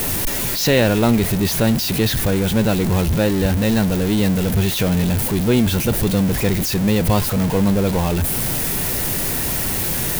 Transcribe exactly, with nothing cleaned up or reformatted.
Seejärel langeti distantsi keskpaigas medali kohalt välja neljandale viiendale positsioonile, kuid võimsad lõputõmbed kergitasid meie paatkonna kolmandale kohale.